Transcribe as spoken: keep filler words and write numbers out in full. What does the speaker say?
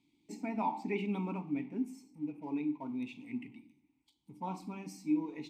Specify the oxidation number of metals in the following coordination entity. The first one is C O H